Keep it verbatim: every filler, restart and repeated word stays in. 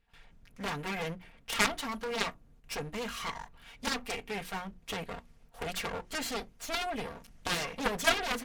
两个人常常都要准备好，要给对方这个回球，就是交流。对，有交流